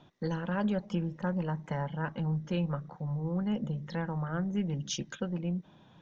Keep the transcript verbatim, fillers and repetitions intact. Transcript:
La radioattività della Terra è un tema comune dei tre romanzi del ciclo dell'Impero.